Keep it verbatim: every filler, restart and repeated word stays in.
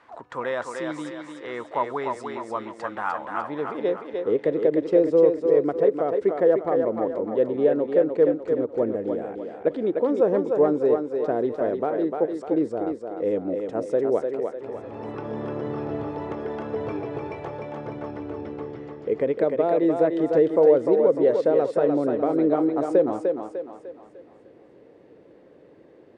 kutolea siri e, kwa wezi wa mitandao. Na vile vile e, katika michezo e, mataifa Afrika ya pamba moto, mjadiliano kemkem tumekuandalia. Lakini kwanza hebu tuanze taarifa ya habari kwa kusikiliza e, muhtasari wake. E, katika habari za kitaifa, waziri wa biashara Simon Birmingham asema